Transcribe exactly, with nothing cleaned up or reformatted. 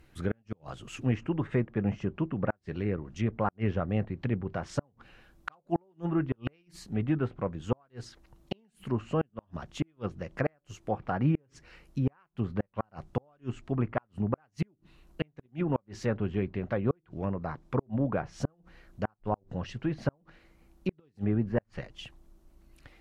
grandiosos. Um estudo feito pelo Instituto Brasileiro de Planejamento e Tributação calculou o número de leis, medidas provisórias, instruções normativas, decretos, portarias e atos declaratórios publicados no Brasil entre mil novecentos e oitenta e oito, o ano da promulgação da atual Constituição, e dois mil e dezessete.